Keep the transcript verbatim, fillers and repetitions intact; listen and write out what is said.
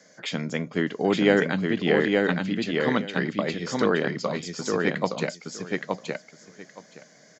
Actions include audio include and video, audio and, and video commentary and by historians on specific object. Specific object.